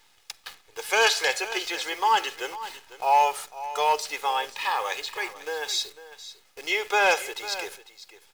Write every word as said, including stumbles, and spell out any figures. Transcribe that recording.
In the first letter, Peter's reminded them of God's divine power, his great mercy, the new birth that he's given.